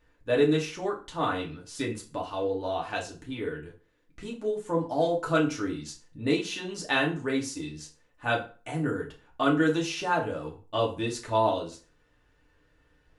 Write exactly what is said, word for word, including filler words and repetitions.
that in the short time since Baha'u'llah has appeared, people from all countries, nations, and races have entered under the shadow of this cause.